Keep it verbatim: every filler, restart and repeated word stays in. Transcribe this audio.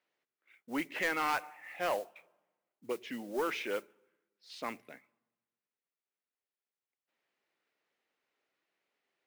We cannot help but to worship something.